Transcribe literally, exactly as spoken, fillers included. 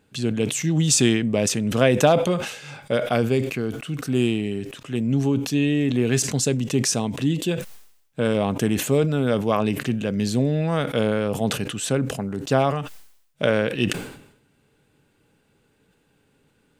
épisode là-dessus. Oui, c'est, bah, c'est une vraie étape euh, avec euh, toutes les, toutes les nouveautés, les responsabilités que ça implique. Euh, un téléphone, avoir les clés de la maison, euh, rentrer tout seul, prendre le car. Euh, et